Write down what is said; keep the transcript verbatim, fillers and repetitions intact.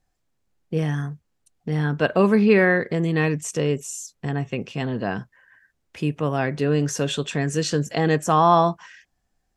Yeah. Yeah. But over here in the United States, and I think Canada, people are doing social transitions, and it's all